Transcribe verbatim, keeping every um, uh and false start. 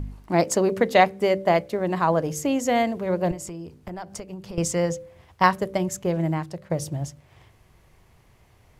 right? So we projected that during the holiday season, we were going to see an uptick in cases after Thanksgiving and after Christmas.